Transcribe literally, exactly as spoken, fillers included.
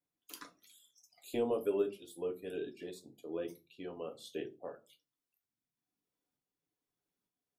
Keoma Village is located adjacent to Lake Keoma State Park.